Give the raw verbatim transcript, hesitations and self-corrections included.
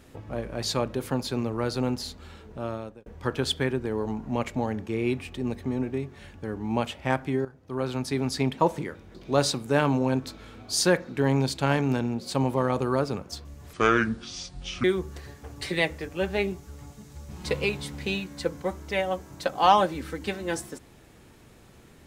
I, I saw a difference in the residents uh, that participated. They were much more engaged in the community. They were much happier. The residents even seemed healthier. Less of them went sick during this time than some of our other residents. Thanks to Connected Living, to H P, to Brookdale, to all of you for giving us this